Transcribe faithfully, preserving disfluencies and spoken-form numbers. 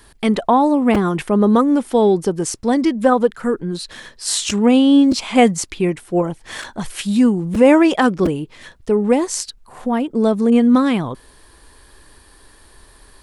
and all around, from among the folds of the splendid velvet curtains, strange heads peered forth, a few very ugly, the rest quite lovely and mild.